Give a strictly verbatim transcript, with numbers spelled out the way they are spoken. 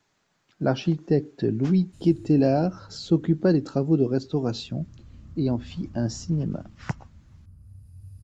L'architecte Louis Quetelar s'occupa des travaux de restauration et en fit un cinéma.